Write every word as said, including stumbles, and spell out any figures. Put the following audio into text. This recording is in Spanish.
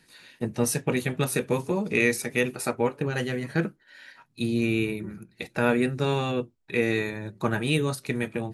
Entonces, por ejemplo, hace poco eh, saqué el pasaporte para ya viajar y estaba viendo eh, con amigos que me preguntaban